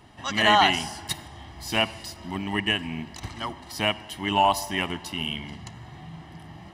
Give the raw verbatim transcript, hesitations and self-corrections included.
Look Maybe. at us. Except when we didn't. Nope. Except we lost the other team.